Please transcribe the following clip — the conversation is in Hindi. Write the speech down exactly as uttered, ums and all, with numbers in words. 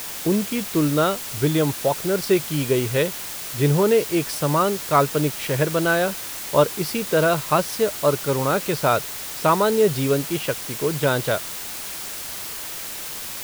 उनकी तुलना विलियम फ़ॉक्नर से की गई है, जिन्होंने एक समान काल्पनिक शहर बनाया और इसी तरह हास्य और करुणा के साथ सामान्य जीवन की शक्ति को जाँचा।